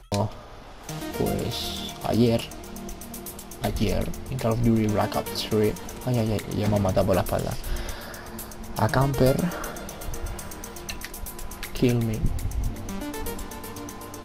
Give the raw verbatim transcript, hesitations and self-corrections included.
Pues ayer, ayer, en Call of Duty Black Ops tres, ay, ay, ay, ya me han matado por la espalda. A camper, kill me.